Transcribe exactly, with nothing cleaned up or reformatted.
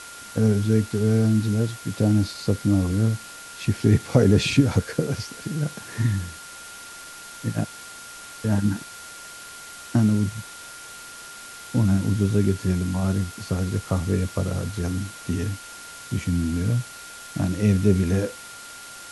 e, özellikle öğrenciler bir tanesi satın alıyor. Şifreyi paylaşıyor arkadaşlarıyla. Ya- Yani hani u- onu ucuza getirelim bari sadece kahveye para harcayalım diye düşünülüyor. Yani evde bile